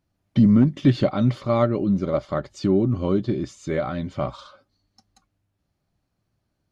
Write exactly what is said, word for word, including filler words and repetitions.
Die mündliche Anfrage unserer Fraktion heute ist sehr einfach.